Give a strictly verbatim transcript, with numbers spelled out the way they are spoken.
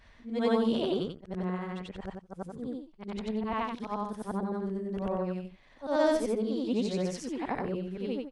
And when he ate, the master fell asleep, and turning back he called to someone within the doorway, "Hello, Sydney, did you like sweetheart, wait for you?"